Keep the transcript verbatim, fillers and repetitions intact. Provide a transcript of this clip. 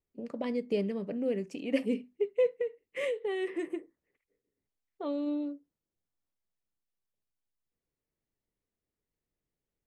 Cũng có bao nhiêu tiền đâu mà vẫn nuôi được chị đây. Ừ.